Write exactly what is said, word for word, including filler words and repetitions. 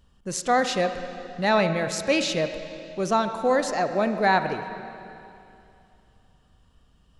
The starship, now a mere spaceship, was on course at one gravity.